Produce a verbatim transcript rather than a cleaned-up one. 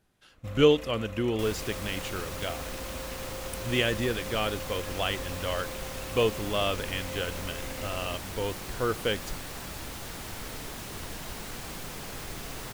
built on the dualistic nature of God. The idea that God is both light and dark, both love and judgment, uh, both perfect